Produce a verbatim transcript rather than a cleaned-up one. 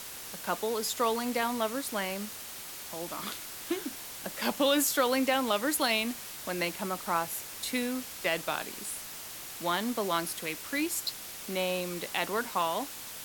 A couple is strolling down Lover's Lane. Hold on. A couple is strolling down Lover's Lane when they come across two dead bodies. One belongs to a priest named Edward Hall,